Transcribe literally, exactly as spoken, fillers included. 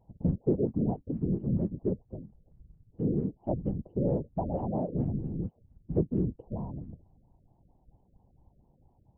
considered not to be in existence. These have been killed by our enemies to be planned.